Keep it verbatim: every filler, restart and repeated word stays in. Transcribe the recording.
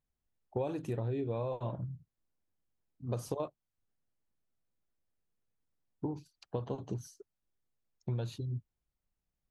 كواليتي رهيبة اه. بس هو شوف بطاطس ماشيين.